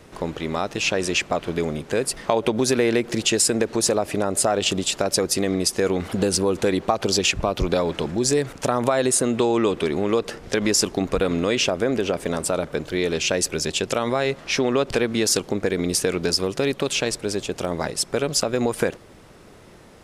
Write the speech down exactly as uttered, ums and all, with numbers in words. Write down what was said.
comprimate, șaizeci și patru de unități. Autobuzele electrice sunt depuse la finanțare și licitația o ține Ministerul Dezvoltării, patruzeci și patru de autobuze. Tramvaiele sunt două loturi. Un lot trebuie să-l cumpărăm noi și avem deja finanțarea pentru ele, șaisprezece tramvaie, și un lot trebuie să-l cumpere Ministerul Dezvoltării, tot șaisprezece tramvaie. Sperăm să avem oferte.